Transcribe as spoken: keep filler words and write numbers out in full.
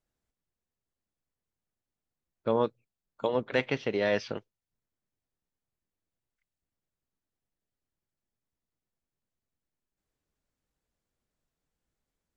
¿Cómo, cómo crees que sería eso?